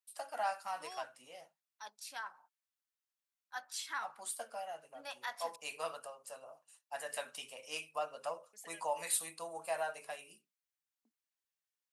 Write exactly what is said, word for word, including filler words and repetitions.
पुस्तक कहाँ दिखाती है? अच्छा अच्छा पुस्तक कहाँ दिखाती है? अच्छा तो एक बार बताओ। चलो अच्छा चल ठीक है, एक बात बताओ, कोई कॉमिक्स हुई तो वो क्या रहा दिखाएगी?